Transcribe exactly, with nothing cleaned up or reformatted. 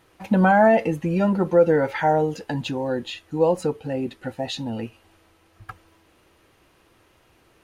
McNamara is the younger brother of Harold and George, who also played professionally.